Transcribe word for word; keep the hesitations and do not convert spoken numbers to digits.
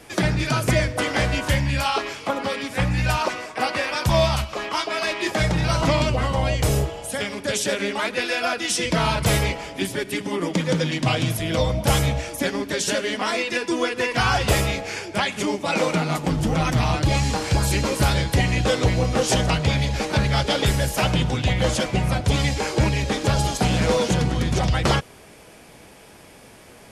Difendila, sentimi, difendila, quando poi difendila, la terra tua, amala e difendila con noi. Se non te scegli mai delle radici cateni, rispetti i buruchi dei paesi lontani. Se non te scegli mai dei due decaieni, dai più valore alla cultura calieni. Siamo salentini del mondo cittadini, caricati alle messaggi, bullighi e certi infantini, uniti in questo stile, c'è tu i giamaicani.